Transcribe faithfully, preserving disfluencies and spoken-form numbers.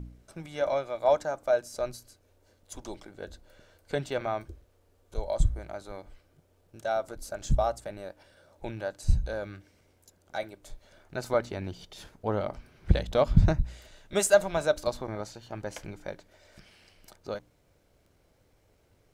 wie ihr eure Raute habt, weil es sonst zu dunkel wird. Könnt ihr mal so ausprobieren. Also da wird es dann schwarz, wenn ihr hundert ähm, eingibt. Und das wollt ihr nicht. Oder vielleicht doch. Müsst einfach mal selbst ausprobieren, was euch am besten gefällt. So.